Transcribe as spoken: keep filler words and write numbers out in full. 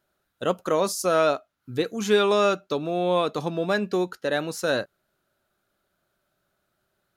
Rob Cross využil tomu, toho momentu, kterému se